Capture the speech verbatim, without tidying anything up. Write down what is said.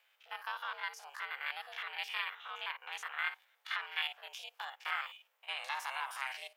แล้วก็ความดันสูงขนาดนั้นก็คือทำได้แค่ห้องแลบไม่สามารถทำในพื้นที่เปิดได้อืมถ้าสำหรับใครที่